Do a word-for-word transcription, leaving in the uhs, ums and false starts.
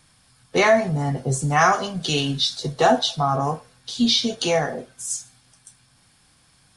Berryman is now engaged to Dutch model Keesha Gerrits.